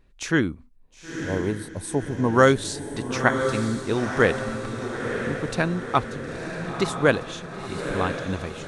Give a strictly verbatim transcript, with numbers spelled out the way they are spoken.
True, there is a sort of morose, detracting ill-bred who pretend utterly to disrelish these polite innovations.